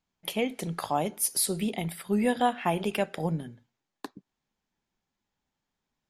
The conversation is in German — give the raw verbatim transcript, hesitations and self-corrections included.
Keltenkreuz sowie ein früherer heiliger Brunnen.